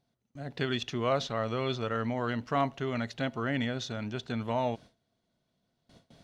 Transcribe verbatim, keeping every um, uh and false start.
Activities to us are those that are more impromptu and extemporaneous and just involve